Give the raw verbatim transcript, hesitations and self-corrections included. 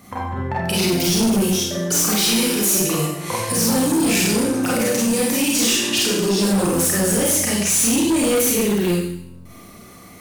Любимый, скучаю по тебе. Звоню и жду, когда ты не ответишь, чтобы я могла сказать, как сильно я тебя люблю.